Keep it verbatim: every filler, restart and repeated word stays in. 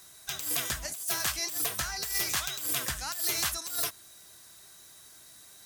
الساكن بالي غالي